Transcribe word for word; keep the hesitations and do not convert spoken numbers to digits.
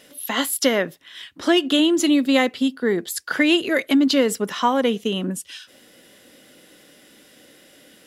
festive. Play games in your V I P groups. Create your images with holiday themes.